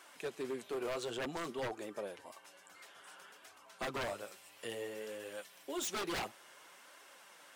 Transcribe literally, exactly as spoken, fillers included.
que a T V Vitoriosa já mandou alguém para ela. Agora, é, os vereadores